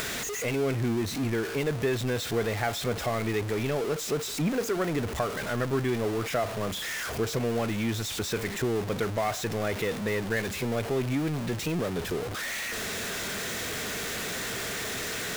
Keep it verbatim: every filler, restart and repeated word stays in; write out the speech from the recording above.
anyone who is either in a business where they have some autonomy, they can go, you know what, let's, let's, even if they're running a department. I remember doing a workshop once where someone wanted to use a specific tool, but their boss didn't like it. They had ran a team like, well, you and the team run the tool.